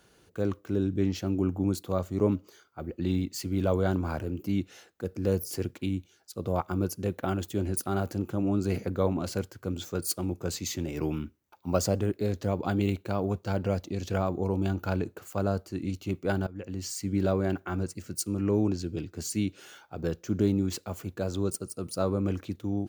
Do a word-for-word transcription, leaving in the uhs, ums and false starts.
ክልል ቤንሻንጉል ጉሙዝ ተዋፊሮም ኣብ ልዕሊ ሲቪላውያን ማሕረምቲ ቅትለት ስርቂ ጸጥዋ ዓመፅ ደቂ ኣንስትዮን ህፃናትን ከምኡውን ዘይሕጋዊ ማእሰርቲ ከም ዝፈጸሙ ከሲሱ ነይሩ ኣምባሳደር ኤርትራ ኣብ ኣሜሪካ ወተሃደራት ኤርትራ ኣብ ኦሮሚያን ካልእ ክፋላት ኢትዮጵያ ናብ ልዕሊ ሲቪላውያን ዓመፅ ይፍጽሙ ኣለዉ ንዝብል ክሲ ኣብ ቱዴይ ኒውስ ኣፍሪካ ዝወፀ ጸብጻብ ኣመልኪቱ